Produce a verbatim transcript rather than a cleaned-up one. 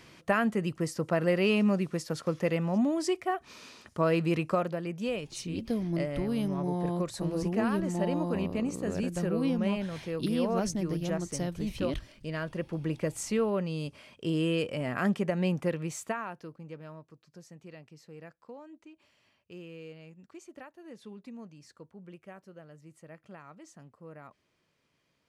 Tante di questo parleremo, di questo ascolteremo musica. Poi vi ricordo alle dieci eh, un nuovo percorso musicale. Saremo con il pianista svizzero rumeno Teo Gheorghiu, già sentito in altre pubblicazioni e eh, anche da me intervistato, quindi abbiamo potuto sentire anche i suoi racconti. E qui si tratta del suo ultimo disco pubblicato dalla Svizzera Claves, ancora